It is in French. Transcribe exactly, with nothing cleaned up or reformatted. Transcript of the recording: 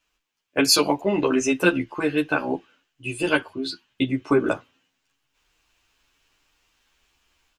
Elle se rencontre dans les États du Querétaro, du Veracruz et du Puebla.